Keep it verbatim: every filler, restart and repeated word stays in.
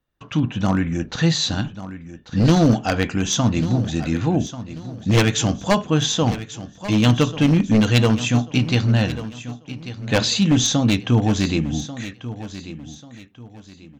toutes dans le lieu très saint, non avec le sang des boucs et des veaux, mais avec son propre sang, ayant obtenu une rédemption éternelle. Car si le sang des taureaux et des boucs